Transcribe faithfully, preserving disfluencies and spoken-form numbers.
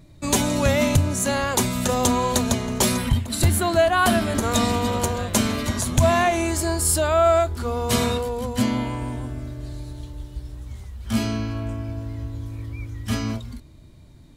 Wings and falling, she's all that I never know. These ways and circles.